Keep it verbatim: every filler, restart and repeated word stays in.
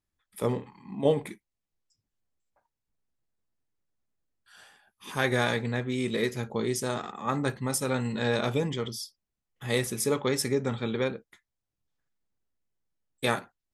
فممكن. حاجة أجنبي لقيتها كويسة عندك مثلا افنجرز، هي سلسلة كويسة جدا، خلي بالك. يعني